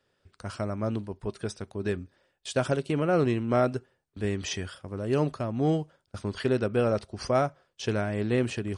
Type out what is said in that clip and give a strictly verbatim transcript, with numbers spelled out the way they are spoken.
ככה למדנו בפודקאסט הקודם. שני החלקים הללו נלמד בהמשך. אבל היום כאמור אנחנו נתחיל לדבר על התקופה של ההיעלם של